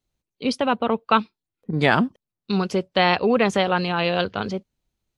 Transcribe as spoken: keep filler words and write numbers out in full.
ystäväporukka. Yeah. Mutta sitten Uuden-Seelannin ajoilta on sitten